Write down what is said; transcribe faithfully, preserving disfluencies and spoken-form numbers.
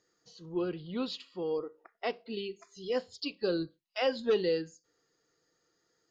Were used for ecclesiastical as well as